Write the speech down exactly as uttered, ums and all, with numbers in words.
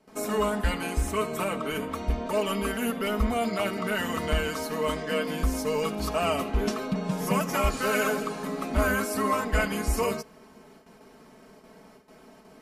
Suangani sotabe, kolonilibe mwana neo na suangani sotabe, sotabe na suangani sotabe.